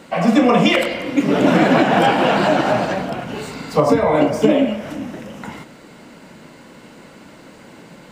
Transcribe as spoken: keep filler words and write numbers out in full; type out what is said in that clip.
I just didn't want to hear it. So I say all that to say,